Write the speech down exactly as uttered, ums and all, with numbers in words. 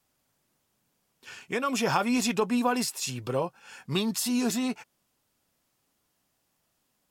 Jenomže havíři dobývali stříbro, mincíři